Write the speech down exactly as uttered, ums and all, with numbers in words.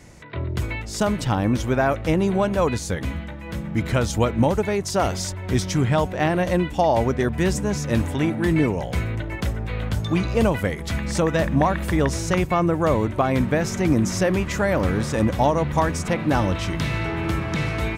sometimes without anyone noticing. Because what motivates us is to help Anna and Paul with their business and fleet renewal. We innovate so that Mark feels safe on the road by investing in semi-trailers and auto parts technology.